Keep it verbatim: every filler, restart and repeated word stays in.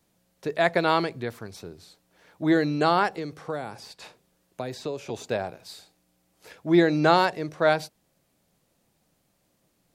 to economic differences. We are not impressed by social status. We are not impressed